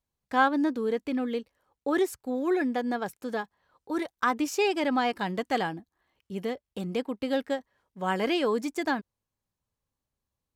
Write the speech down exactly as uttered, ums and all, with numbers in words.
ക്കാവുന്ന ദൂരത്തിനുള്ളിൽ ഒരു സ്കൂൾ ഉണ്ടെന്ന വസ്തുത ഒരു അതിശയകരമായ കണ്ടെത്തലാണ്. ഇത് എൻറെ കുട്ടികൾക്ക് വളരെ യോജിച്ചതാണ്.